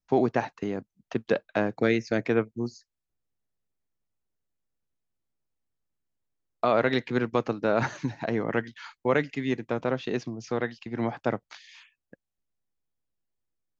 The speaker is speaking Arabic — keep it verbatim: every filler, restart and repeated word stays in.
فوق وتحت، هي بتبدأ آه، كويس وبعد كده بتبوظ. اه الراجل الكبير البطل ده ايوه الراجل، هو راجل كبير، انت ما تعرفش اسمه بس هو راجل كبير محترم.